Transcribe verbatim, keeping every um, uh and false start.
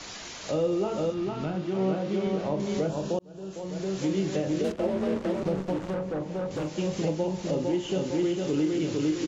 A large majority of respondents believe that the government must be making Singapore a racial-free solution.